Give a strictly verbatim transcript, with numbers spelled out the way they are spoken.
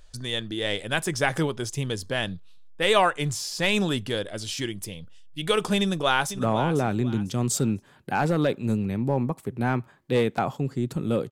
in the N B A, and that's exactly what this team has been. They are insanely good as a shooting team. If you go to cleaning the glass, đó là Lyndon Johnson đã ra lệnh ngừng ném bom Bắc Việt Nam để tạo không khí thuận lợi